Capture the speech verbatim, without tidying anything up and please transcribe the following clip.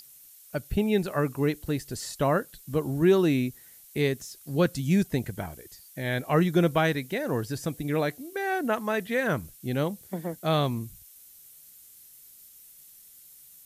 opinions are a great place to start, but really it's what do you think about it? And are you going to buy it again? Or is this something you're like, man, not my jam, you know? Mm-hmm. Um,